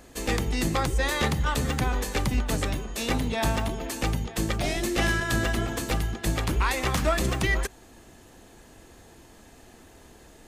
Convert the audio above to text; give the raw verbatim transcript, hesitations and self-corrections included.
fifty percent Africa, fifty percent India. India, I am going to